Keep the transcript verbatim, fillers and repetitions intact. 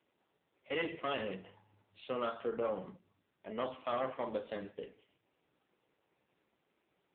He did find it soon after dawn, and not far from the sand pit.